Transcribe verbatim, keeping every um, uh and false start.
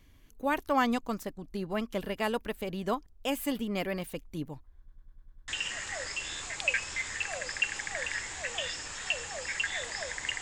Cuarto año consecutivo en que el regalo preferido es el dinero en efectivo.